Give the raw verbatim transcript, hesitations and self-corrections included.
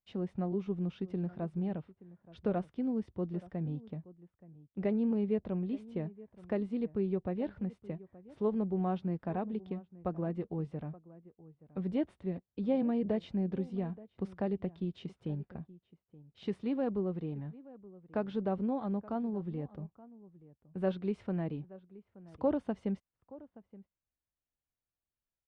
таращилась на лужу внушительных размеров, что раскинулась подле скамейки. Гонимые ветром листья скользили по ее поверхности, словно бумажные кораблики по глади озера. В детстве я и мои дачные друзья пускали такие частенько. Счастливое было время. Как же давно оно кануло в лету. Зажглись фонари. Скоро совсем